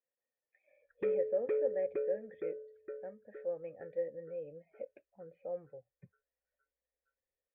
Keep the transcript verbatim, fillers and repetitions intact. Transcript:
He has also led his own groups, some performing under the name Hip Ensemble.